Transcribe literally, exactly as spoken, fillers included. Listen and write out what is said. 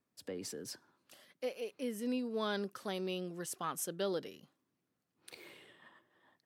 spaces. Is anyone claiming responsibility?